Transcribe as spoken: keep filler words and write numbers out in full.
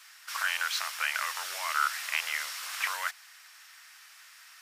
crane or something over water and you throw a